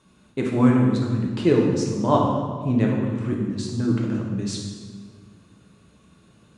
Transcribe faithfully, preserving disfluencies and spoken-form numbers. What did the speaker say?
If Werner was going to kill Miss Lamar, he never would have written this note about Miss